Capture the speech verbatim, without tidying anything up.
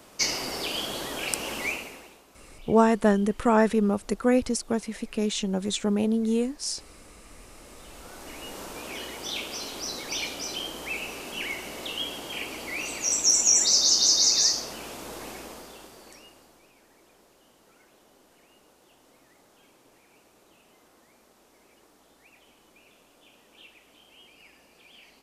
Why then deprive him of the greatest gratification of his remaining years?